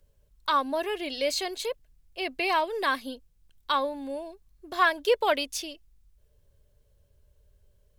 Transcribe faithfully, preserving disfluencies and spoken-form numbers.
ଆମର ରିଲେସନଶିପ୍ ଏବେ ଆଉ ନାହିଁ, ଆଉ ମୁଁ ଭାଙ୍ଗିପଡ଼ିଛି ।